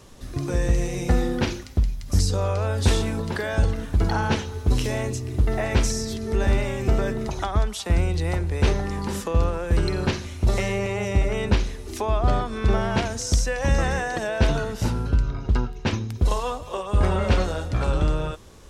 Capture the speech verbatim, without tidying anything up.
Touch you, girl, I can't explain, but I'm changing, babe, for you and for myself. Oh, oh, oh.